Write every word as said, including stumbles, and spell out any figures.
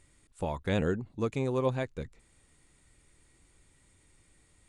Falk entered, looking a little hectic.